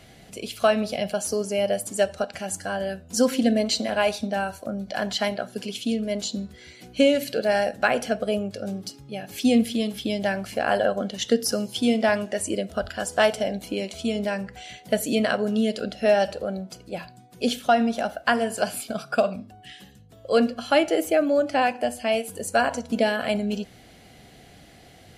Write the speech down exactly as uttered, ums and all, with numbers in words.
Ich freue mich einfach so sehr, dass dieser Podcast gerade so viele Menschen erreichen darf und anscheinend auch wirklich vielen Menschen hilft oder weiterbringt. Und ja, vielen, vielen, vielen Dank für all eure Unterstützung. Vielen Dank, dass ihr den Podcast weiterempfehlt. Vielen Dank, dass ihr ihn abonniert und hört. Und ja, ich freue mich auf alles, was noch kommt. Und heute ist ja Montag, das heißt, es wartet wieder eine Meditation.